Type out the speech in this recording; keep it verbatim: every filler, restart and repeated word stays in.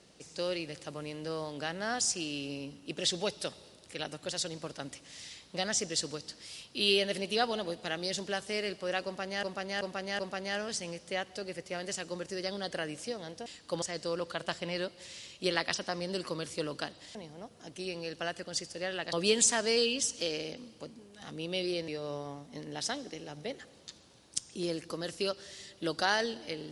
Y le está poniendo ganas y, y presupuesto, que las dos cosas son importantes, ganas y presupuesto. Y en definitiva, bueno, pues para mí es un placer el poder acompañar, acompañar, acompañar, acompañaros en este acto que efectivamente se ha convertido ya en una tradición, Antonio, como sabe todos los cartageneros y en la casa también del comercio local, ¿no? Aquí en el Palacio Consistorial, en la casa. Como bien sabéis, eh, pues a mí me viene en la sangre, en las venas, y el comercio local, el